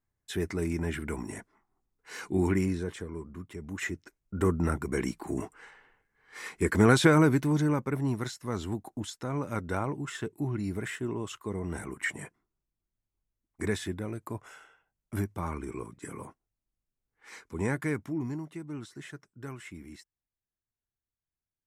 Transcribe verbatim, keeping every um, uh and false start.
světleji než v domě. Uhlí začalo dutě bušit do dna kbelíků. Jakmile se ale vytvořila první vrstva, zvuk ustal a dál už se uhlí vršilo skoro nehlučně. Kdesi daleko vypálilo dělo. Po nějaké půl minutě byl slyšet další výstřel.